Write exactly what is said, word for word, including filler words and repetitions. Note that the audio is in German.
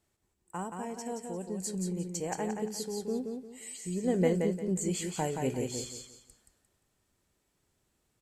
Arbeiter wurden zum Militär einbezogen, viele meldeten sich freiwillig.